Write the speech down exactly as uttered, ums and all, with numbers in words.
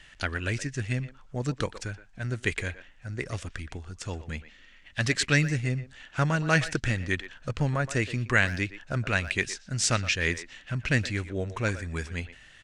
I related to him what the doctor and the vicar and the other people had told me, and explained to him how my life depended upon my taking brandy and blankets and sunshades and plenty of warm clothing with me,